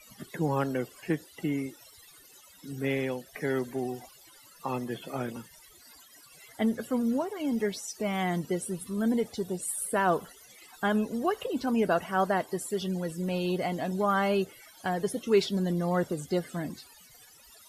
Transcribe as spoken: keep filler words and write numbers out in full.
two hundred fifty male caribou on this island. And from what I understand, this is limited to the south. Um, what can you tell me about how that decision was made and, and why uh, the situation in the north is different?